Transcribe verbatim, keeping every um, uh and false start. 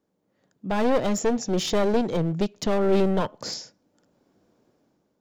Bio Essence Michelin and Victorinox